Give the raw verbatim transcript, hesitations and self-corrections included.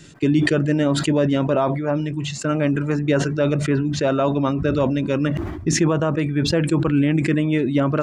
Click कर देना है। उसके बाद यहाँ पर आपके सामने कुछ इस तरह का इंटरफेस भी आ सकता है। अगर फेसबुक से अलाउ को मांगता है तो आपने करना है। इसके बाद आप एक वेबसाइट के ऊपर लैंड करेंगे। यहाँ पर